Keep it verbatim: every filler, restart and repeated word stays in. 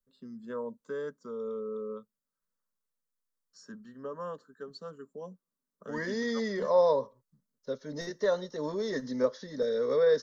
qui me vient en tête, euh, c'est Big Mama, un truc comme ça, je crois. Avec Eddie Oui, Murphy. oh, ça fait une éternité. Oui, oui, Eddie Murphy, là, ouais, ouais,